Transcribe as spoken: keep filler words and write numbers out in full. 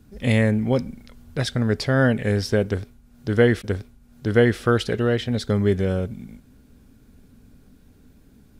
And what that's going to return is that the the very the, the very first iteration is going to be the